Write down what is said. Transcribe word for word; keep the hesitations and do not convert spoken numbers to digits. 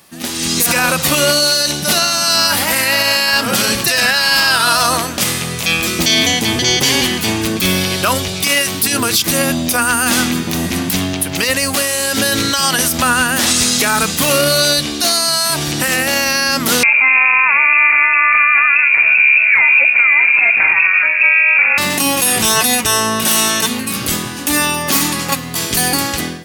He's gotta put the hammer down. You don't get too much dead time. Too many women on his mind. Gotta put the hammer.